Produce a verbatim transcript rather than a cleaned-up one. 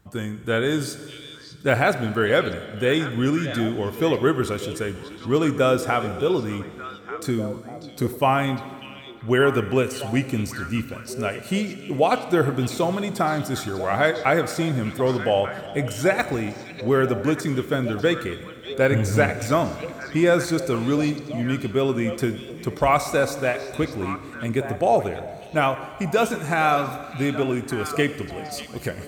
thing that is that has been very evident. They really do, or Philip Rivers, I should say, really does have an ability to to find where the blitz weakens the defense. Like he watched, there have been so many times this year where I, I have seen him throw the ball exactly where the blitzing defender vacated, that exact zone. He has just a really unique ability to, to process that quickly and get the ball there. Now, he doesn't have the ability to escape the blitz, okay?